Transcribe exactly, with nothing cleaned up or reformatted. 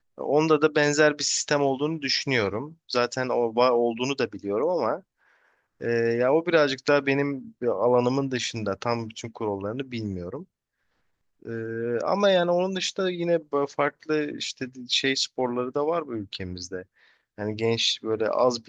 Onda da benzer bir sistem olduğunu düşünüyorum. Zaten o va- olduğunu da biliyorum ama e, ya o birazcık daha benim alanımın dışında, tam bütün kurallarını bilmiyorum. E, Ama yani onun dışında yine böyle farklı işte şey sporları da var bu ülkemizde. Yani genç böyle az